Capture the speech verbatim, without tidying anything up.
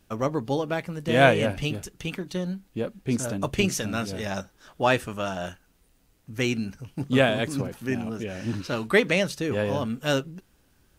a rubber bullet back in the day. Yeah, yeah. And Pink, yeah. Pinkerton. Yep, Pinkston. Uh, oh, Pinkston. Pinkston that's yeah. yeah, wife of uh, Vaden. Yeah, ex-wife. Vaden yeah, yeah. So great bands too. Yeah, yeah. Um, uh,